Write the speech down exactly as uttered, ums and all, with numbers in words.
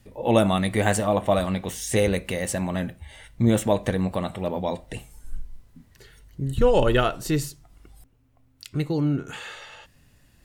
olemaan, niin kyllähän se Alfalle on niin kuin selkeä semmoinen myös Valtterin mukana tuleva valtti. Joo, ja siis niin kuin,